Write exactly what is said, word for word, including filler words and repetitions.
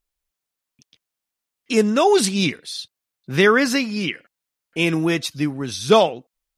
In those years, there is a year in which the result